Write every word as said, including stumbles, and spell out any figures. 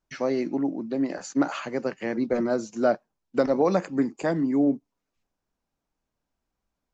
شويه يقولوا قدامي اسماء حاجات غريبه نازله. ده انا بقول لك من كام يوم